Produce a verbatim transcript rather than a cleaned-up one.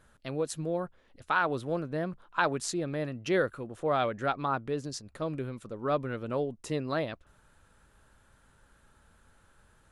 And what's more, if I was one of them, I would see a man in Jericho before I would drop my business and come to him for the rubbing of an old tin lamp.